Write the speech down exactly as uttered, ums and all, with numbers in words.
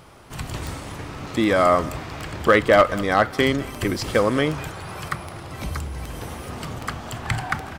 the uh, Breakout and the Octane. It was killing me.